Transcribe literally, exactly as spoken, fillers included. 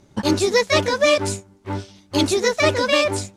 Into the thick of it, into the thick of it.